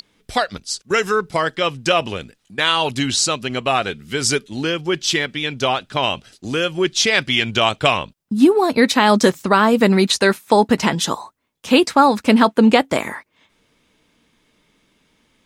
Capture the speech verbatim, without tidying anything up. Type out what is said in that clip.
Apartments, River Park of Dublin. Now do something about it. Visit live with champion dot com. live with champion dot com. You want your child to thrive and reach their full potential. K twelve can help them get there.